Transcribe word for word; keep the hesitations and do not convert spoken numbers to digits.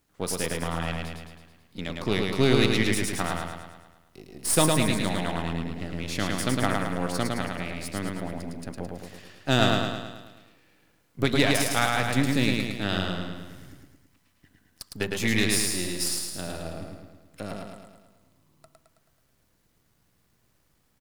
what state of mind? You know, clearly, clearly Judas is kind of, something is going on in him. He's showing some kind of remorse, some kind of pain. He's throwing the coins in the temple. Um, but yes, I, I do think um, that Judas is uh, uh,